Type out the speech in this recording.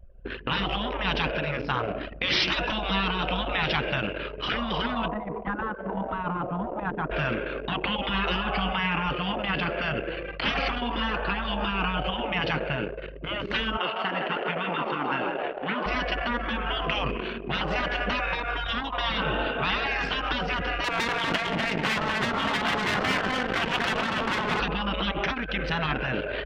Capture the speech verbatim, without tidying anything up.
Rahat olmayacaktır insan. Eşek olmaya rahat olmayacaktır. Hıv hıv deyip gelen olmaya rahat olmayacaktır. Ot olmaya, ağaç olmaya rahat olmayacaktır. Taş olmaya, kaya olmaya rahat olmayacaktır. İnsan seni takvime bakardır. Vaziyetinden memnundur. Vaziyetinden memnun olmayan veya insan vaziyetinden memnun değil, kapalı nankör kimselerdir.